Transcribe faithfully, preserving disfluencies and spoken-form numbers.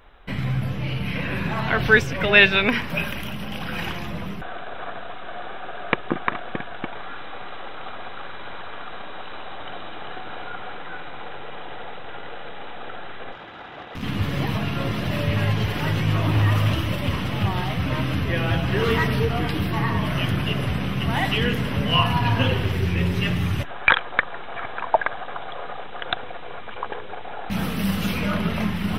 Our first collision.